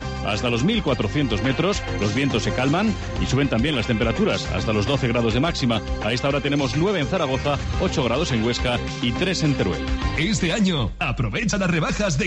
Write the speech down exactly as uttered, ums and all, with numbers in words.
Hasta los mil cuatrocientos metros, los vientos se calman y suben también las temperaturas, hasta los doce grados de máxima. A esta hora tenemos nueve en Zaragoza, ocho grados en Huesca y tres en Teruel. Este año, aprovecha las rebajas de